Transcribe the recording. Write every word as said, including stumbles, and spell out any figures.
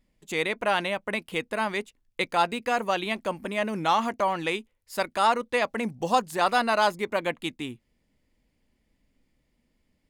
ਚਚੇਰੇ ਭਰਾ ਨੇ ਆਪਣੇ ਖੇਤਰਾਂ ਵਿੱਚ ਏਕਾਧਿਕਾਰ ਵਾਲੀਆਂ ਕੰਪਨੀਆਂ ਨੂੰ ਨਾ ਹਟਾਉਣ ਲਈ ਸਰਕਾਰ ਉੱਤੇ ਆਪਣੀ ਬਹੁਤ ਜ਼ਿਆਦਾ ਨਾਰਾਜ਼ਗੀ ਪ੍ਰਗਟ ਕੀਤੀ।